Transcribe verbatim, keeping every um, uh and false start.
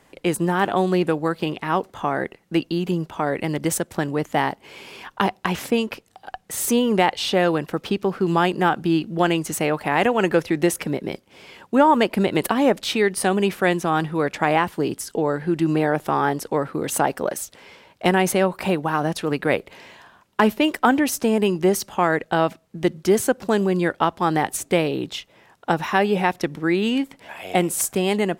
is not only the working out part, the eating part, and the discipline with that. I, I think seeing that show, and for people who might not be wanting to say, okay, I don't want to go through this commitment. We all make commitments. I have cheered so many friends on who are triathletes or who do marathons or who are cyclists. And I say, okay, wow, that's really great. I think understanding this part of the discipline when you're up on that stage of how you have to breathe right. and stand in a